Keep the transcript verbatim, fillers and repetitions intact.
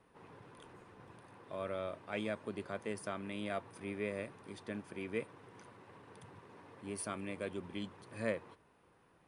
और आइए आपको दिखाते हैं, सामने ही आप फ्रीवे है, ईस्टर्न फ्रीवे। ये सामने का जो ब्रिज है